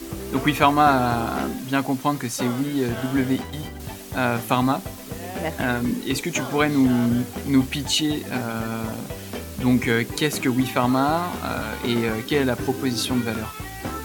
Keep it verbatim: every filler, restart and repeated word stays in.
Donc oui, Pharma à bien comprendre que c'est oui, W I, euh, Pharma. Euh, est-ce que tu pourrais nous, nous pitcher euh, donc, euh, qu'est-ce que oui Pharma euh, et euh, quelle est la proposition de valeur ?